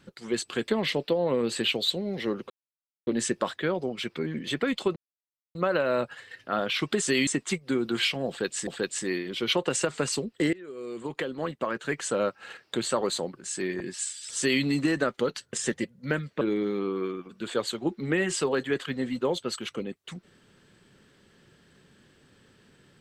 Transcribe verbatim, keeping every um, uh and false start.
pouvait se prêter en chantant euh, ces chansons. Je le connaissais par cœur, donc j'ai pas eu, j'ai pas eu trop de mal à, à choper ces, ces tics de, de chant en fait. C'est, en fait, c'est, je chante à sa façon et euh, vocalement, il paraîtrait que ça, que ça ressemble. C'est, c'est une idée d'un pote. C'était même pas de, de faire ce groupe, mais ça aurait dû être une évidence parce que je connais tout.